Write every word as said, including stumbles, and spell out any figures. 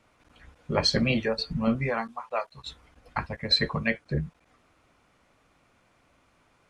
Las semillas no enviarán más datos hasta que se conecten.